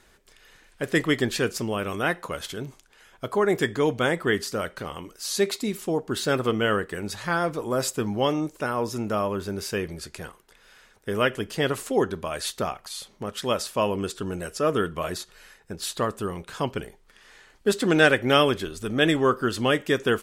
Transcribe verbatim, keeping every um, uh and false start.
I think we can shed some light on that question. According to go bank rates dot com, sixty-four percent of Americans have less than one thousand dollars in a savings account. They likely can't afford to buy stocks, much less follow Mister Manette's other advice and start their own company. Mister Manette acknowledges that many workers might get their